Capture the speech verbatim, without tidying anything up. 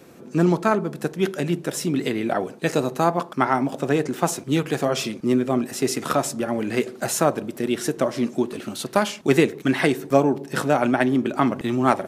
من المطالبة بتطبيق آلية الترسيم الآلي للأعوان لا تتطابق مع مقتضيات الفصل مئة وثلاثة وعشرين من النظام الأساسي الخاص بعون الهيئة الصادر بتاريخ ستة وعشرين أوت ألفين وستة عشر، وذلك من حيث ضرورة إخضاع المعنيين بالأمر للمناظرة